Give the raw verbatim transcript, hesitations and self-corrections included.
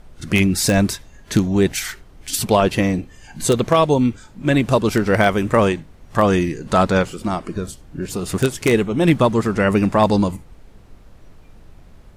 is being sent to which supply chain. So the problem many publishers are having, probably probably Dotdash is not because you're so sophisticated, but many publishers are having a problem of